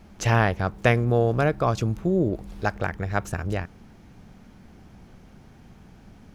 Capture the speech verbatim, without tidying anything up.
ใช่ครับแตงโมมะละกอชมพู่หลักๆนะครับสามอย่าง